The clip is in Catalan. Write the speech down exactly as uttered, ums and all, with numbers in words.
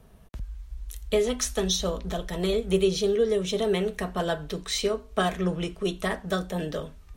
És extensor del canell dirigint-lo lleugerament cap a l'abducció per l'obliqüitat del tendó.